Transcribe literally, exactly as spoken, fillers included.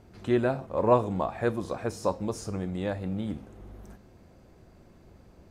كلا رغم حفظ حصة مصر من مياه النيل.